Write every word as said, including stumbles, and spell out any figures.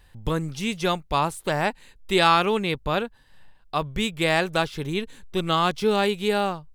Bungee jump आस्तै त्यार होने पर अबीगैल दा शरीर तनाऽ च आई गेआ।